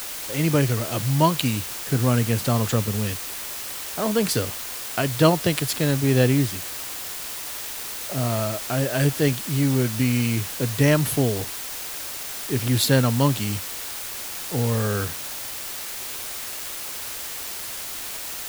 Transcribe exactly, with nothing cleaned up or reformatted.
Anybody could, a monkey could run against Donald Trump and win. I don't think so. I don't think it's going to be that easy. Uh, I, I think you would be a damn fool if you sent a monkey or